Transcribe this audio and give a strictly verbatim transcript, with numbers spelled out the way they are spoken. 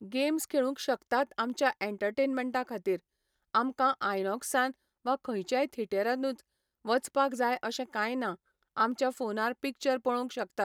games खेळूंक शकतात आमच्या एंटरटेनमेंटा खातीर आमकां आयनॉक्सान वा खंयच्याय थेटरांनूच वचपाक जाय अशें कांय ना आमच्या फोनार पिक्चर पळोवंक शकतात